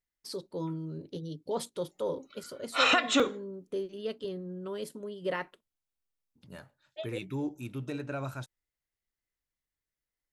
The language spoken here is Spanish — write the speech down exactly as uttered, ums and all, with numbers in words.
Sus- con eh, costos, todo. Eso, eso ¡Hachu! mm, te diría que no es muy grato. Ya. Pero ¿y tú, y tú teletrabajas?